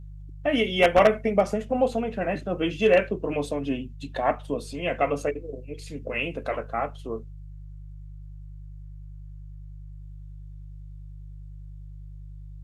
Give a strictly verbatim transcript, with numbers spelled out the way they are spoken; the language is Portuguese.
É, e e agora tem bastante promoção na internet, né? Eu vejo direto promoção de, de cápsula, assim, acaba saindo um e cinquenta cada cápsula.